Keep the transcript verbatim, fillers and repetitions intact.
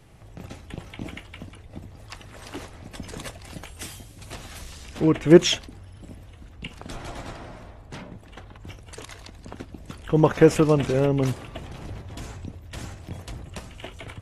Oh, Twitch. Komm, mach Kesselwand, ja, Mann.